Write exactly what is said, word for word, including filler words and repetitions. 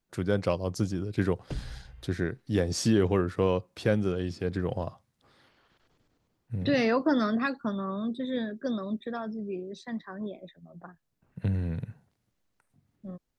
逐渐找到自己的这种就是演戏或者说片子的一些这种啊。嗯、对，有可能他可能就是更能知道自己擅长演什么吧。嗯嗯。